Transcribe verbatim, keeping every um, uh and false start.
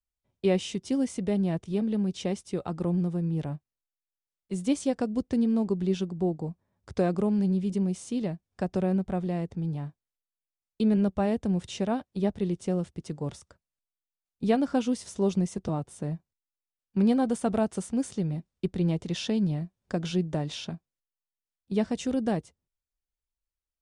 и ощутила себя неотъемлемой частью огромного мира. Здесь я как будто немного ближе к Богу, к той огромной невидимой силе, которая направляет меня. Именно поэтому вчера я прилетела в Пятигорск. Я нахожусь в сложной ситуации. Мне надо собраться с мыслями и принять решение, как жить дальше. Я хочу рыдать.